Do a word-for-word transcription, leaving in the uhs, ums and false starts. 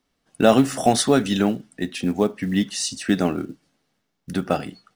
La rue François-Villon est une voie publique située dans le de Paris.